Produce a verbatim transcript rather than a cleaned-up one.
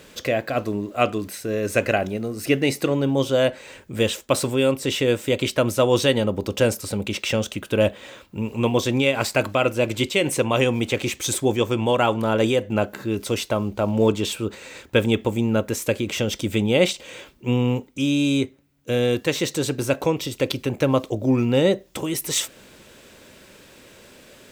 jak adult, adult zagranie. No, z jednej strony może, wiesz, wpasowujące się w jakieś tam założenia, no bo to często są jakieś książki, które no może nie aż tak bardzo jak dziecięce mają mieć jakiś przysłowiowy morał, no ale jednak coś tam ta młodzież pewnie powinna też z takiej książki wynieść. I też jeszcze, żeby zakończyć taki ten temat ogólny, to jest też